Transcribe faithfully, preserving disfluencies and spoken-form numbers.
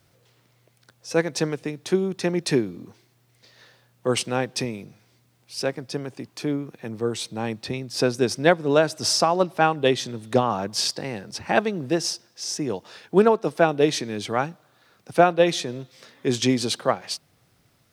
Second Timothy two, Timothy two, verse nineteen. Second Timothy two and verse nineteen says this, nevertheless, the solid foundation of God stands, having this seal. We know what the foundation is, right? The foundation is Jesus Christ.